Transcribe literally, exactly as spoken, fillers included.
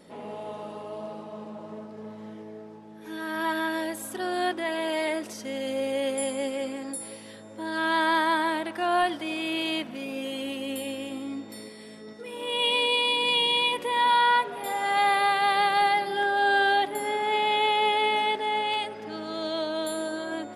Astro del ciel, pargol divin, mite agnello redentor,